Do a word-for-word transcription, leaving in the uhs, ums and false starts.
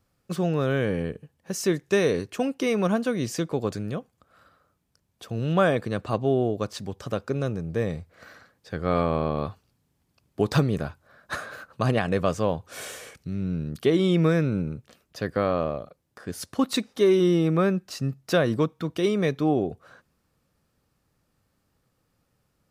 방송을 했을 때 총 게임을 한 적이 있을 거거든요. 정말 그냥 바보같이 못하다 끝났는데 제가 못합니다. 많이 안 해봐서 음, 게임은 제가 그 스포츠 게임은 진짜 이것도 게임에도